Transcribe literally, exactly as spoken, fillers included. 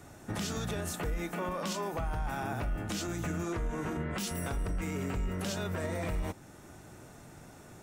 You just fake for a while. Do you? I'm Peter Pan.